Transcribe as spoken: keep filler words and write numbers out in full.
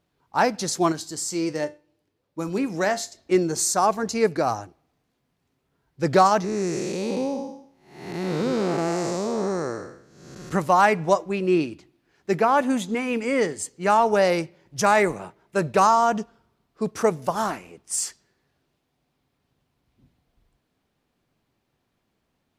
I just want us to see that when we rest in the sovereignty of God, the God who provide what we need, the God whose name is Yahweh Jireh, the God who provides.